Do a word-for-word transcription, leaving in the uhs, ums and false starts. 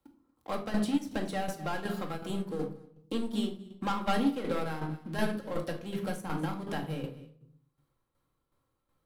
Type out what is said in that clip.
اور پچیس پچاس بالغ خواتین کو ان کی ماہواری کے دوران درد اور تکلیف کا سامنا ہوتا ہے۔